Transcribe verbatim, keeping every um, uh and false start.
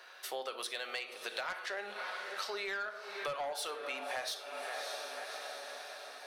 that was going to make the doctrine clear, but also be past